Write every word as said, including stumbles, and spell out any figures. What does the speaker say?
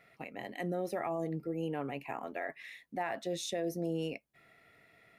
appointment. And those are all in green on my calendar. That just shows me